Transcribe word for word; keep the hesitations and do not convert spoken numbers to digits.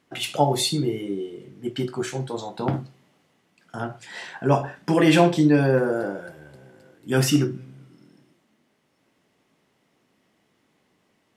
Puis je prends aussi mes, mes pieds de cochon de temps en temps. Hein. Alors, pour les gens qui ne... Il y a aussi le...